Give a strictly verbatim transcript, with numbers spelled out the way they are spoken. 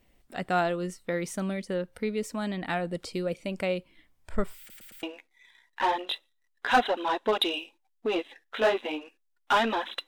I thought it was very similar to the previous one, and out of the two, I think I prefer and cover my body with clothing. I must